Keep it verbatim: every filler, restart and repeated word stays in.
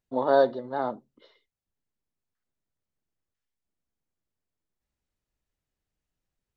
مهاجم نعم.